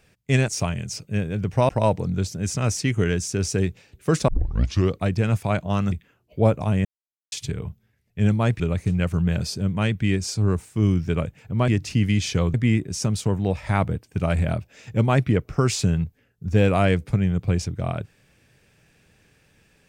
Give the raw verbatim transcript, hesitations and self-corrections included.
internet science. The problem, it's not a secret. It's just a, first off, to identify on what I am to. And it might be that I can never miss. It might be a sort of food that I, it might be a T V show. It might be some sort of little habit that I have. It might be a person that I have put in the place of God.